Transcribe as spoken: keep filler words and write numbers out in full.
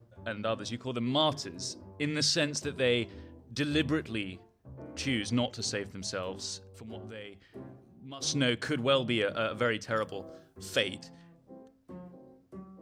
and others, you call them martyrs, in the sense that they deliberately choose not to save themselves from what they must know could well be a, a very terrible fate.